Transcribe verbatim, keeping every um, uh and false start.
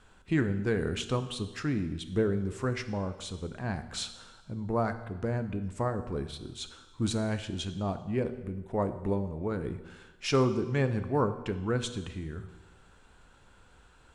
Here and there, stumps of trees bearing the fresh marks of an axe, and black abandoned fireplaces, whose ashes had not yet been quite blown away, showed that men had worked and rested here.